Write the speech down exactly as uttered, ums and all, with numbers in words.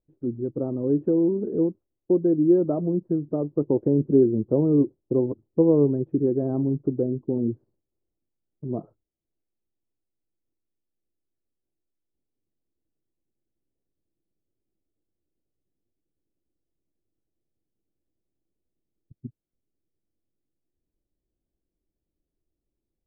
Do dia para a noite, eu, eu poderia dar muitos resultados para qualquer empresa. Então, eu prova- provavelmente iria ganhar muito bem com isso. Ma-